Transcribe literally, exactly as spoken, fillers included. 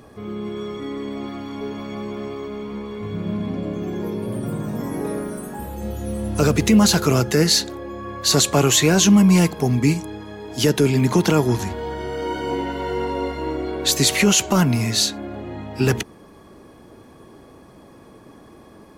Αγαπητοί μας ακροατές, σας παρουσιάζουμε μια εκπομπή για το ελληνικό τραγούδι. Στις πιο σπάνιες λεπτομέρειες